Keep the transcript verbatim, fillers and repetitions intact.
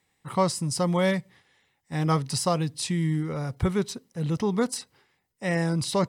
podcast in some way. And I've decided to uh, pivot a little bit and start